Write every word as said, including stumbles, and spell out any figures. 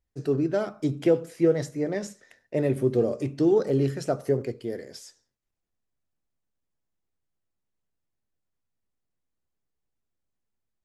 en tu vida y qué opciones tienes en el futuro. Y tú eliges la opción que quieres.